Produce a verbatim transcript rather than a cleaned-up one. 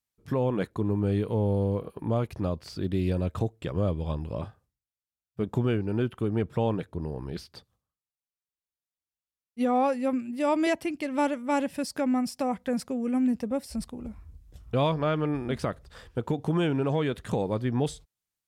planekonomi och marknadsidéerna krockar med varandra. För kommunen utgår ju mer planekonomiskt. Ja, ja, ja men jag tänker var, varför ska man starta en skola om det inte behövs en skola? Ja, nej men exakt. Men kommunen har ju ett krav att vi måste